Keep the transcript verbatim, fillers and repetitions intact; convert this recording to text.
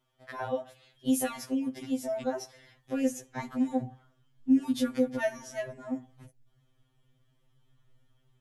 y sabes cómo utilizarlas, pues hay como mucho que puedes hacer, ¿no?